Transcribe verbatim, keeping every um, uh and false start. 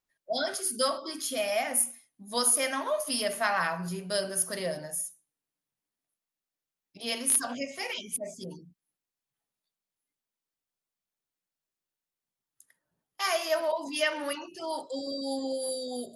Antes do B T S, você não ouvia falar de bandas coreanas. E eles são referência, assim. É, e eu ouvia muito o